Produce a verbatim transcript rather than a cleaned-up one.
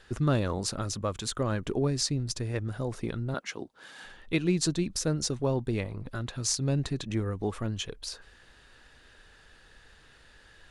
with males, as above described, always seems to him healthy and natural. It leads a deep sense of well-being and has cemented durable friendships.